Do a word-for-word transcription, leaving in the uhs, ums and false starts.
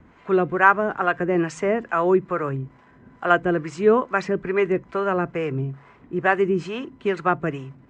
Col·laborava a la cadena SER a Hoy por Hoy. A la televisió va ser el primer director de l'A P M i va dirigir Qui els va parir.